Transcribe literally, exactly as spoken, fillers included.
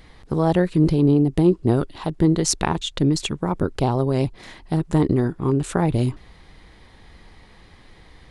The letter containing the banknote had been dispatched to Mister Robert Galloway at Ventnor on the Friday.